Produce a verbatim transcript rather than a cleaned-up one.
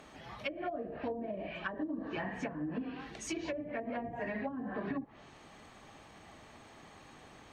E noi come adulti anziani si cerca di essere quanto più